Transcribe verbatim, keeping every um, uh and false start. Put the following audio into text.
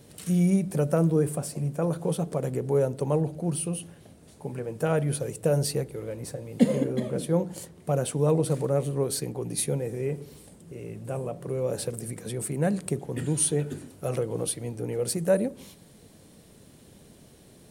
y tratando de facilitar las cosas para que puedan tomar los cursos complementarios a distancia que organiza el Ministerio de Educación para ayudarlos a ponerlos en condiciones de eh, dar la prueba de certificación final que conduce al reconocimiento universitario.